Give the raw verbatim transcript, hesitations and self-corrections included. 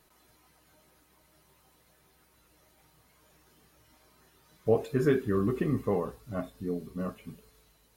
“What is it you're looking for?” asked the old merchant.